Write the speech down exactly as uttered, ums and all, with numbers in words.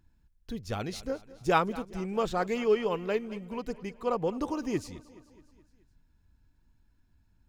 তুই জানিস না যে আমি তো তিন মাস আগেই ওই অনলাইন লিঙ্কগুলোতে ক্লিক করা বন্ধ করে দিয়েছি?